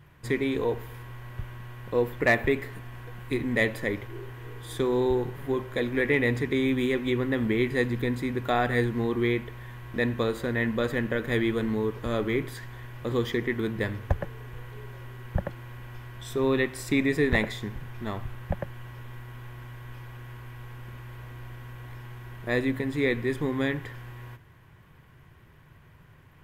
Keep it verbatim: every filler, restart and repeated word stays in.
density of of traffic in that site. So for calculating density, we have given them weights. As you can see, the car has more weight than person, and bus and truck have even more uh, weights associated with them. So let's see this in action now. As you can see, at this moment